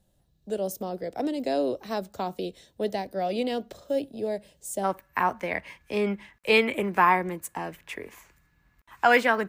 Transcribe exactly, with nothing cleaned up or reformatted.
little small group. I'm going to go have coffee with that girl. You know, put yourself out there in, in environments of truth. I wish y'all